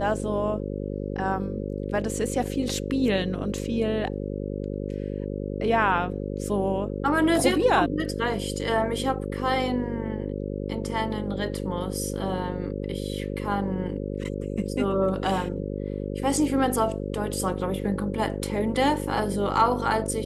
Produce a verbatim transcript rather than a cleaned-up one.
da so, ähm, weil das ist ja viel Spielen und viel, ja, so Aber ne, sie hat komplett recht. Ähm, ich habe keinen internen Rhythmus. Ähm, ich kann so, ähm, ich weiß nicht, wie man es auf Deutsch sagt, aber ich bin komplett tone deaf. Also auch als ich